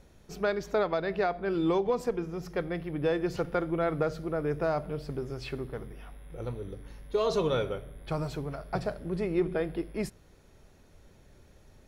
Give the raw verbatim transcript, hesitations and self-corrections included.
Businessman इस तरह बने कि आपने लोगों से बिजनेस करने की बजाय जो सत्तर गुना और दस गुना देता है आपने उससे बिजनेस शुरू कर दिया। अल्हम्दुलिल्लाह चौदह सौ गुना देता है। चौदह सौ गुना। अच्छा मुझे ये बताएं कि इस